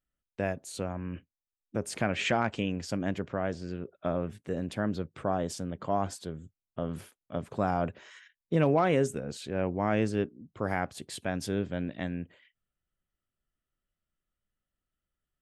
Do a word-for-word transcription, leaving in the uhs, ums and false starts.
that's um that's kind of shocking some enterprises of, of the in terms of price and the cost of of of cloud. You know, why is this? Uh, why is it perhaps expensive? And and